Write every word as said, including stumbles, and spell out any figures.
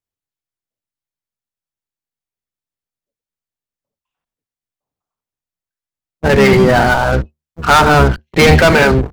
अरे यार, हाँ हाँ, प्रियंका मैम।